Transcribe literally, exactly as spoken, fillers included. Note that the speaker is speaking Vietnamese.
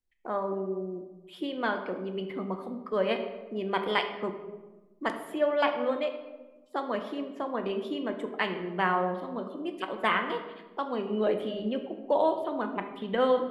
Ờm, khi mà, kiểu, nhìn bình thường mà không cười ấy, nhìn mặt lạnh cực, mặt siêu lạnh luôn ấy. Xong rồi khi xong rồi đến khi mà chụp ảnh vào xong rồi không biết tạo dáng ấy, xong rồi người thì như cúc gỗ, xong rồi mặt thì đơ.